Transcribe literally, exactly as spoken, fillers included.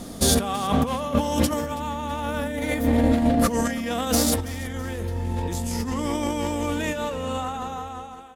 Unstoppable drive, Korea spirit is true.